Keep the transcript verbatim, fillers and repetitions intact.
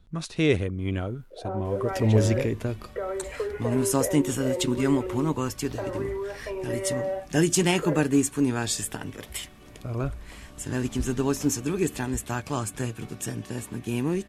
Must hear him, you know, said Margaret. To muzika i tako. Molim vas, ostanite sada da ćemo da imamo puno gostiju da vidimo da li, ćemo, da li će neko bar da ispuni vaše standardi. Hvala. Sa velikim zadovoljstvom sa druge strane stakla ostaje producent Vesna Gemović.